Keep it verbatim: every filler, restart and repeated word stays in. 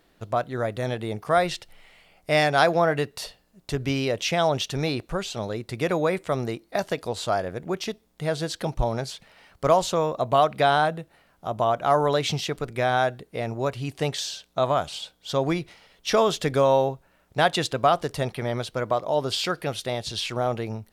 about your identity in Christ. And I wanted it to be a challenge to me personally to get away from the ethical side of it, which it has its components, but also about God, about our relationship with God, and what He thinks of us. So we chose to go not just about the Ten Commandments, but about all the circumstances surrounding